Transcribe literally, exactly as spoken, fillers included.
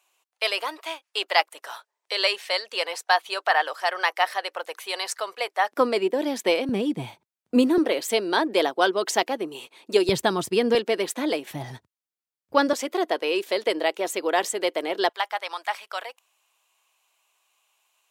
Elegante y práctico. El Eiffel tiene espacio para alojar una caja de protecciones completa con medidores de M I D. Mi nombre es Emma de la Wallbox Academy y hoy estamos viendo el pedestal Eiffel. Cuando se trata de Eiffel tendrá que asegurarse de tener la placa de montaje correcta.